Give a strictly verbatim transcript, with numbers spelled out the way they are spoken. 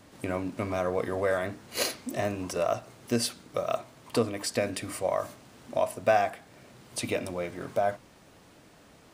you know, no matter what you're wearing. And uh, this uh, doesn't extend too far off the back to get in the way of your back.